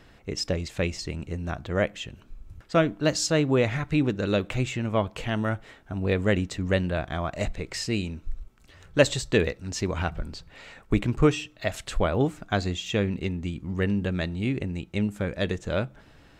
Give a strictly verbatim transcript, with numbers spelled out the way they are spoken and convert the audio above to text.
it stays facing in that direction. So let's say we're happy with the location of our camera and we're ready to render our epic scene. Let's just do it and see what happens. We can push F twelve as is shown in the render menu in the info editor,